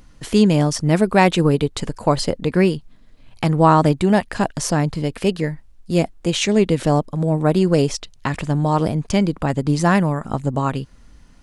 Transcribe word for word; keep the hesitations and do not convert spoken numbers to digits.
Females never graduated to the corset degree, and while they do not cut a scientific figure, yet they surely develop a more ruddy waist after the model intended by the designer of the body.